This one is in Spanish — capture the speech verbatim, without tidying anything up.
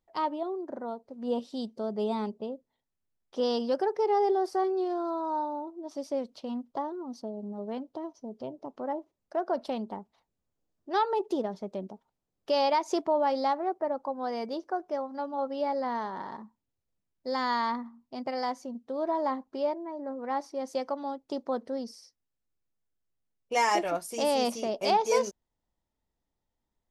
Había un rock viejito de antes que yo creo que era de los años, no sé si ochenta, o sea, noventa, setenta, por ahí. Creo que ochenta. No, mentira, setenta. Que era tipo bailable, pero como de disco que uno movía la, la, entre la cintura, las piernas y los brazos y hacía como un tipo twist. ¿Qué Claro, fue? sí, sí, sí, Ese, ese entiendo.